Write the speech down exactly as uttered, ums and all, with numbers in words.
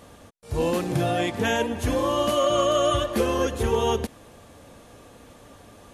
Hồn người khen Chúa, cứu Chúa.